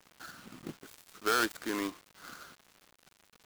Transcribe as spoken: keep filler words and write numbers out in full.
very skinny.